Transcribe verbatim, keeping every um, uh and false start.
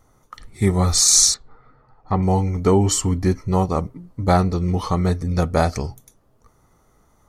He was among those who did not abandon Muhammad in the battle.